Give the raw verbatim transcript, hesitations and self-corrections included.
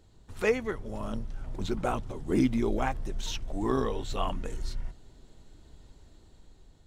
Favorite one was about the radioactive squirrel zombies.